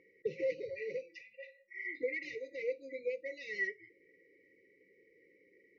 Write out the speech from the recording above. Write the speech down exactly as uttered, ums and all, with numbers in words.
ไม่ได้ถามว่าแต่ว่ากูเป็นงบเท่าไหร่